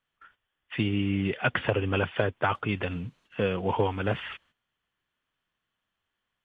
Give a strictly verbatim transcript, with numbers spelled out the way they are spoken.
في أكثر الملفات تعقيدا وهو ملف